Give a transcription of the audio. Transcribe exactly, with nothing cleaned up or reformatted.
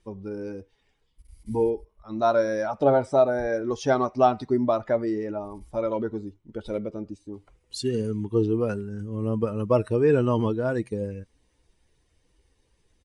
De, boh, andare a attraversare l'Oceano Atlantico in barca a vela, fare robe così, mi piacerebbe tantissimo. Sì, cose belle. Una, una barca a vela, no, magari che